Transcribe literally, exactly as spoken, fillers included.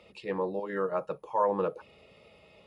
became a lawyer at the Parliament of